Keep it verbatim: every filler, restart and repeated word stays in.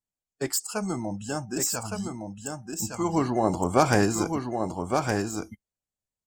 Extrêmement bien desservi. Extrêmement bien desservi. On peut rejoindre Varèse. On peut rejoindre Varèse.